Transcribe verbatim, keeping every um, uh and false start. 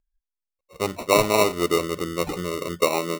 Und danach wird er mit dem National Anthem